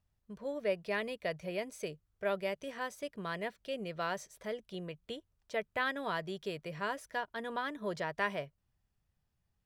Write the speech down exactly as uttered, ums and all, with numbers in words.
भूवैज्ञानिक अध्ययन से प्रागैतिहासिक मानव के निवास स्थल की मिट्टी, चट्टानों आदि के इतिहास का अनुमान हो जाता है।